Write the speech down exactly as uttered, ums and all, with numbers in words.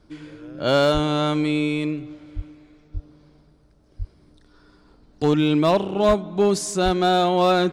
آمين. قل من رب السماوات